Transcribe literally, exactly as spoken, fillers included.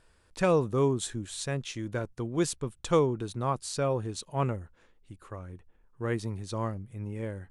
"Tell those who sent you that the wisp of tow does not sell his honor," he cried, raising his arm in the air.